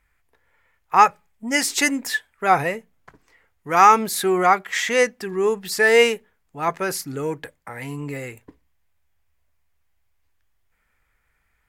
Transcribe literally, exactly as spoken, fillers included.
आप निश्चिंत रहे, राम सुरक्षित रूप से वापस लौट आएंगे।